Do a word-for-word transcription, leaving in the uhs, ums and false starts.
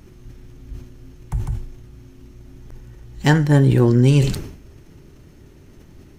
And then you'll need